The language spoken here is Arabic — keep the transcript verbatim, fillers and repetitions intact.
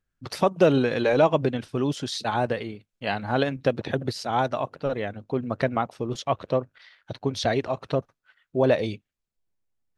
بتفضل العلاقة بين الفلوس والسعادة ايه؟ يعني هل انت بتحب السعادة اكتر، يعني كل ما كان معاك فلوس اكتر هتكون سعيد اكتر، ولا ايه؟